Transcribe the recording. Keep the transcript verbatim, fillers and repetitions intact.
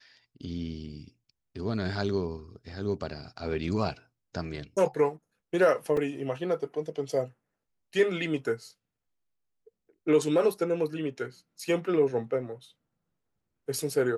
Y, y bueno, es algo, es algo para averiguar también. No, pero mira, Fabri, imagínate, ponte a pensar. Tiene límites. Los humanos tenemos límites. Siempre los rompemos. Es en serio.